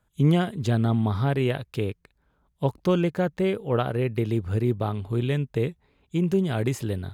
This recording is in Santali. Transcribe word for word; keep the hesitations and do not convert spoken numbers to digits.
ᱤᱧᱟᱹᱜ ᱡᱟᱱᱟᱢ ᱢᱟᱦᱟ ᱨᱮᱭᱟᱜ ᱠᱮᱠ ᱚᱠᱛᱚ ᱞᱮᱠᱟᱛᱮ ᱚᱲᱟᱜ ᱨᱮ ᱰᱮᱞᱤᱵᱷᱟᱨᱤ ᱵᱟᱝ ᱦᱩᱭ ᱞᱮᱱᱛᱮ ᱤᱧ ᱫᱩᱧ ᱟᱹᱲᱤᱥ ᱞᱮᱱᱟ ᱾